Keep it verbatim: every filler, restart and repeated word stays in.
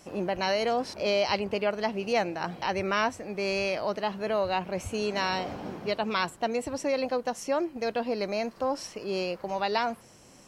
invernaderos eh, al interior de las viviendas, además de otras drogas, resina y otras más. También se procedió a la incautación de otros elementos eh, como balanza.